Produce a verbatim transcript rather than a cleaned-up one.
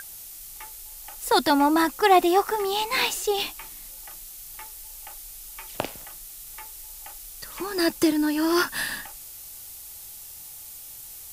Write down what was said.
外も真っ暗でよく見えないし。どうなってるのよ。